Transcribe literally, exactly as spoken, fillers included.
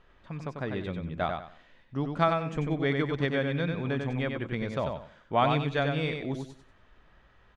참석할 예정입니다. 루캉 중국 외교부 대변인은 오늘 정례 브리핑에서 왕이 부장이 오스